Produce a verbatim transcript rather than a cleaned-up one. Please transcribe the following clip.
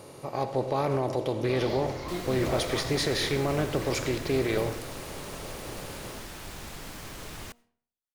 Από πάνω από τον πύργο, ο υπασπιστής εσήμανε το προσκλητήριο.